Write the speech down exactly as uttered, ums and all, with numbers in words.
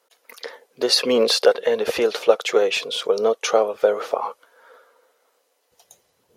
This means that any field fluctuations will not travel very far.